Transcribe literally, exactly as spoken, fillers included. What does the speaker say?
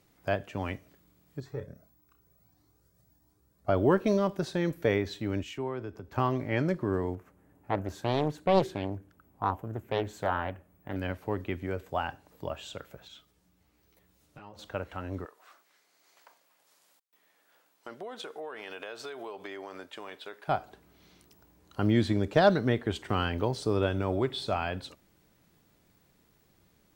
that joint is hidden. By working off the same face, you ensure that the tongue and the groove have the same spacing off of the face side and therefore give you a flat, flush surface. Now let's cut a tongue and groove. My boards are oriented as they will be when the joints are cut. I'm using the cabinet maker's triangle so that I know which sides